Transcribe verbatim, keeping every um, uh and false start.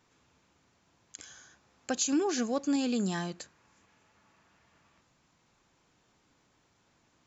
почему животные линяют